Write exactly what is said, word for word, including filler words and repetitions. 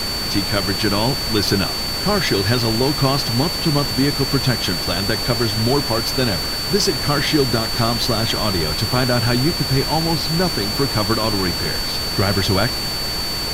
T coverage at all? Listen up. CarShield has a low-cost month-to-month vehicle protection plan that covers more parts than ever. Visit carshield.com slash audio to find out how you can pay almost nothing for covered auto repairs. Drivers who act